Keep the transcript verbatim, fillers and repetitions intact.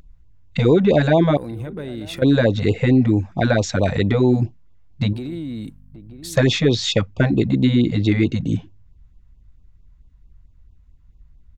E wodi alaama un heɓai chollaaji e hendu alasara e dow digiri celsius chappanɗe ɗiɗi e jeweɗiɗi.